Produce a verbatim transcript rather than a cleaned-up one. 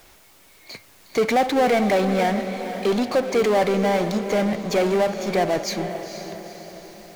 Teklatuaren gainean, helikopteroarena egiten jaioak dira batzu.